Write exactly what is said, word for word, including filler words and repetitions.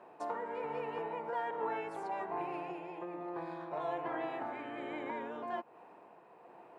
Spring that waits to be unrevealed.